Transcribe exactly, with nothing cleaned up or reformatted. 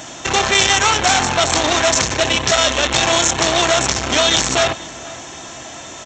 Cogieron las basuras de mi calle ayer oscuras y hoy se...